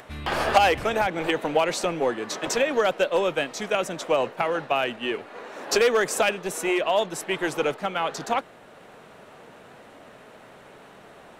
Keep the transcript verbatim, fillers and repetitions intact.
Hi, Clint Haglund here from Waterstone Mortgage, and today we're at the O Event two thousand twelve, powered by you. Today we're excited to see all of the speakers that have come out to talk